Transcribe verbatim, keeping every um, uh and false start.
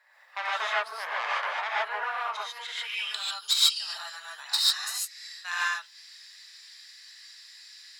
و